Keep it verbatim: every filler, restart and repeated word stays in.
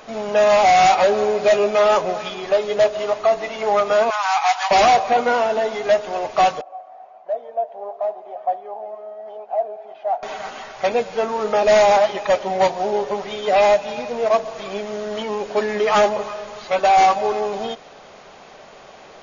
إنا أنزلناه في ليلة القدر وما أدراك ما ليلة القدر ليلة القدر خير من ألف شهر تنزل الملائكة والروح فيها بإذن ربهم من كل أمر سلام هي